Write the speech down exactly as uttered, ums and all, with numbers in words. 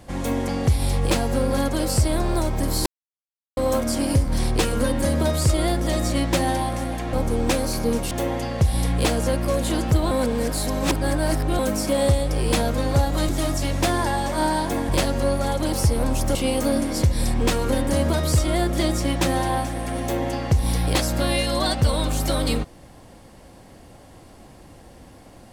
Я была бы всем, но ты все портил. И в этой попсе для тебя папа не стучит. Я закончу тонницу на нахмете. Я была бы для тебя, я была бы всем, что случилось. Но в этой попсе для тебя я спою о том, что не